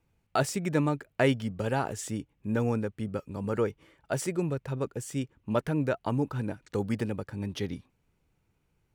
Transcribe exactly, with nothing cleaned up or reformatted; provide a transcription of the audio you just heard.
ꯑꯁꯤꯒꯤꯗꯃꯛ ꯑꯩꯒꯤ ꯚꯔꯥ ꯑꯁꯤ ꯅꯉꯣꯟꯗ ꯄꯤꯕ ꯉꯝꯃꯔꯣꯏ꯫ ꯑꯁꯤꯒꯨꯝꯕ ꯊꯕꯛ ꯑꯁꯤ ꯃꯊꯪꯗ ꯑꯃꯨꯛ ꯍꯟꯅ ꯇꯧꯕꯤꯗꯅꯕ ꯈꯪꯍꯟꯖꯔꯤ꯫